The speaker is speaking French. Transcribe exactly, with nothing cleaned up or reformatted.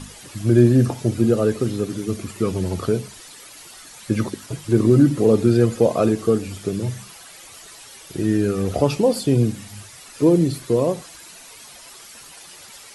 Je mets les livres qu'on devait lire à l'école, je les avais déjà tous lus avant de rentrer. Et du coup, je l'ai relu pour la deuxième fois à l'école, justement. Et euh, franchement, c'est une bonne histoire.